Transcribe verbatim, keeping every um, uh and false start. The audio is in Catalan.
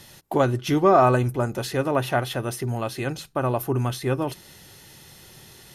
Coadjuva a la implantació de la xarxa de simulacions per a la formació dels